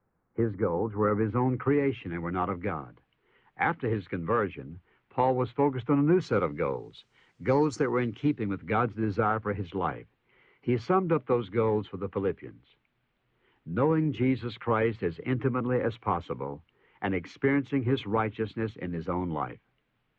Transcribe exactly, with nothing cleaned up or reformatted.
His goals were of his own creation and were not of God. After his conversion, Paul was focused on a new set of goals, goals that were in keeping with God's desire for his life. He summed up those goals for the Philippians. Knowing Jesus Christ as intimately as possible and experiencing his righteousness in his own life.